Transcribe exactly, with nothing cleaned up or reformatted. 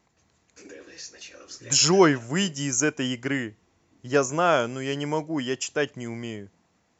джой выйди из этой игры я знаю но я не могу я читать не умею